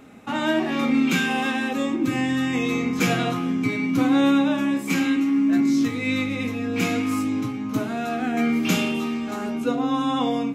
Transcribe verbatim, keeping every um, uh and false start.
I have met an angel in person, and she looks perfect. I don't